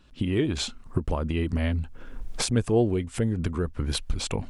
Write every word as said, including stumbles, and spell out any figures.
"He is," replied the ape-man. Smith Oldwig fingered the grip of his pistol.